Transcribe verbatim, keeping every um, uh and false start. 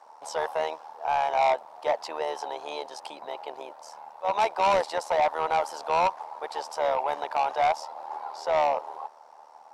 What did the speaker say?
surfing and uh, get two waves in a heat and just keep making heats. Well, my goal is just like everyone else's goal, which is to win the contest. So